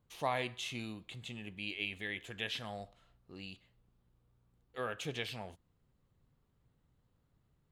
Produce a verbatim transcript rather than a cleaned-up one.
tried to continue to be a very traditionally or a traditional